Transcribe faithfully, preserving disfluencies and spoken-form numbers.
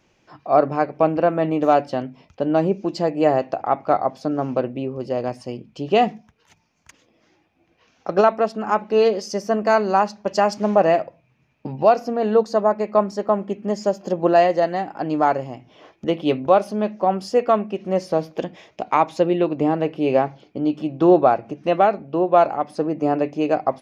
और भाग पंद्रह में निर्वाचन तो नहीं पूछा गया है, तो आपका ऑप्शन नंबर बी हो जाएगा सही। ठीक है, अगला प्रश्न आपके सेशन का लास्ट पचास नंबर है। वर्ष में लोकसभा के कम से कम कितने शस्त्र बुलाया जाना अनिवार्य है? देखिए, वर्ष में कम से कम कितने शस्त्र, तो आप सभी लोग ध्यान रखिएगा, यानी कि दो बार। कितने बार? दो बार आप सभी ध्यान रखिएगा।